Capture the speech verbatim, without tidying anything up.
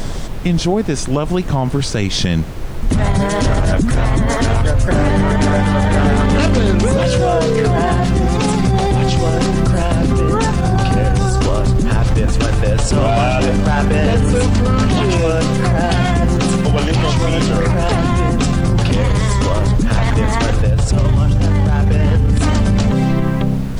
Enjoy this lovely conversation. Evans, watch what craftens. Watch what craftens. Guess what happens when there's so much craftens. Watch what craftens. Watch what craftens. Guess what happens when there's so much that happens.